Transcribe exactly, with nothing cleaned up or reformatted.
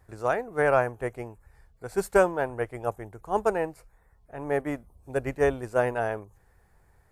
design, where I am taking the system and breaking up into components, and maybe in the detailed design I am